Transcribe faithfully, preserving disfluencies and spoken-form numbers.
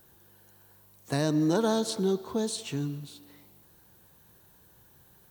them that ask no questions,